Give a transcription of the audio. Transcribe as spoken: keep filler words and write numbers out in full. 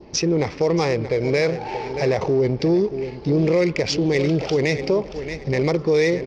siendo una forma de entender a la juventud y un rol que asume el INJU en esto, en el marco de